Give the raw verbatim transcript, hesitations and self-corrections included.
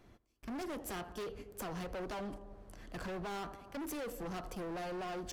咁呢個集結就係暴動。嗱，佢話咁只要符合條例內